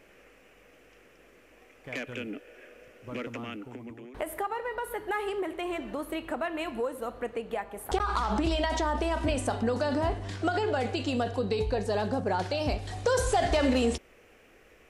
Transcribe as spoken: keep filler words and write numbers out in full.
Captain वर्तमान commodore. इस खबर में बस इतना ही। मिलते हैं दूसरी खबर में वॉइस ऑफ प्रतिज्ञा के साथ। क्या आप भी लेना चाहते हैं अपने सपनों का घर, मगर बढ़ती कीमत को देखकर जरा घबराते हैं? तो सत्यम ग्रीन